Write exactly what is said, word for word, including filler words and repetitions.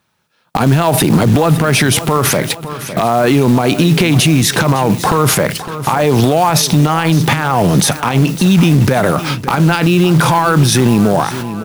I'm healthy. My blood pressure is perfect. Uh, you know, my E K Gs come out perfect. I've lost nine pounds. I'm eating better. I'm not eating carbs anymore.